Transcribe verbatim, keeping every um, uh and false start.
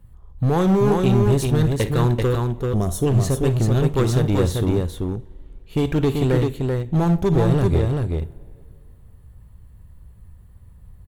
মই মোৰ ইনভেষ্টমেণ্ট একাউণ্টত মাচুল হিচাপে কিমান পইচা দি আছো সেইটো দেখিলে মনটো বেয়া লাগে